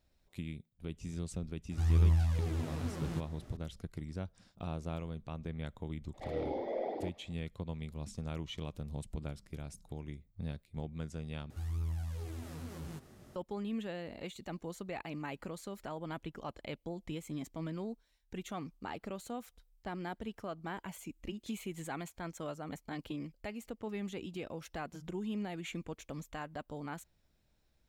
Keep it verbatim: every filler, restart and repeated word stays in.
dvetisícosem dvetisícdeväť, keď bola svetová hospodárska kríza a zároveň pandémia covidu, ktorá väčšine ekonomík vlastne narušila ten hospodársky rast kvôli nejakým obmedzeniam. Doplním, že ešte tam pôsobia aj Microsoft alebo napríklad Apple, tie si nespomenul, pričom Microsoft tam napríklad má asi tritisíc zamestnancov a zamestnankyň. Takisto poviem, že ide o štát s druhým najvyšším počtom startupov na